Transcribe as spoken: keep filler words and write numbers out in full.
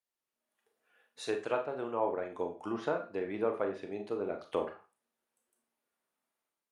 Se trata de una obra inconclusa debido al fallecimiento del actor.